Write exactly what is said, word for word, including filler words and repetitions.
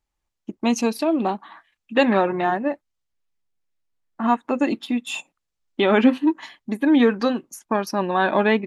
Gitmeye çalışıyorum da gidemiyorum yani. Haftada iki üç diyorum. Bizim yurdun spor salonu var. Oraya